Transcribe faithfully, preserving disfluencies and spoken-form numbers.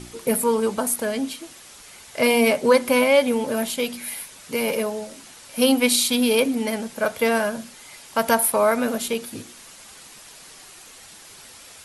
evoluiu bastante. É, o Ethereum, eu achei que é, eu reinvesti ele, né, na própria plataforma. Eu achei que